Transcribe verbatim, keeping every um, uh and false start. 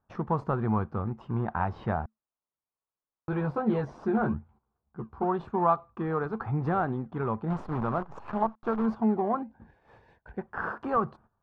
슈퍼스타들이 모였던 팀이 아시아. 들으셨던 예스는 그 프로그레시브 락 계열에서 굉장한 인기를 얻긴 했습니다만 상업적인 성공은 그렇게 크게